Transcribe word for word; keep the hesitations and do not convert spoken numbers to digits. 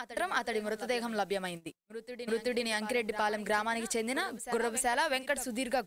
అతడి మృతదేహం లభ్యమైంది. మృతుడిని అంకిరెడ్డిపాలెం గ్రామానికి చెందిన గుర్రపుశాల వెంకట సుదీర్ఘ